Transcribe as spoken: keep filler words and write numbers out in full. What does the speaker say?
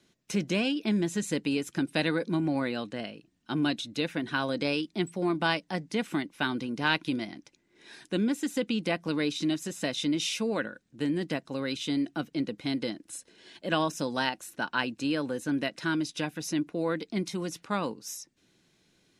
Today in Mississippi is Confederate Memorial Day, a much different holiday informed by a different founding document. The Mississippi Declaration of Secession is shorter than the Declaration of Independence. It also lacks the idealism that Thomas Jefferson poured into his prose.